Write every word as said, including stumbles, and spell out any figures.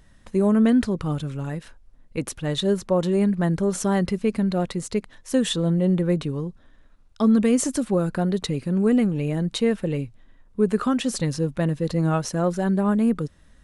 The ornamental part of life, its pleasures, bodily and mental, scientific and artistic, social and individual, on the basis of work undertaken willingly and cheerfully, with the consciousness of benefiting ourselves and our neighbours.